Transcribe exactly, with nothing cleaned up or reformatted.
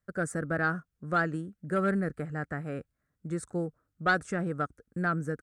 کا سربراہ والی گورنر کہلاتا ہے، جس کو بادشاہ وقت نامزد